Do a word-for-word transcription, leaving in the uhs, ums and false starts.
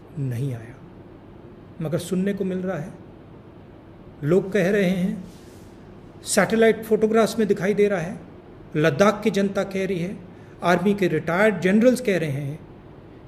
नहीं आया, मगर सुनने को मिल रहा है। लोग कह रहे हैं, सैटेलाइट फोटोग्राफ्स में दिखाई दे रहा है, लद्दाख की जनता कह रही है, आर्मी के रिटायर्ड जनरल्स कह रहे हैं